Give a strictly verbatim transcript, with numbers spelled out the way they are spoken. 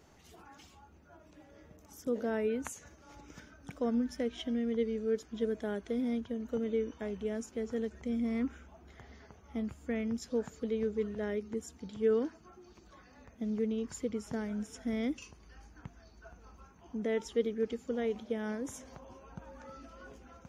So guys, comment section में मेरे viewers मुझे बताते हैं कि उनको मेरे आइडियाज़ कैसे लगते हैं। And friends, hopefully you will like this video. And unique से डिज़ाइंस हैं, दैट्स वेरी ब्यूटीफुल आइडियाज़।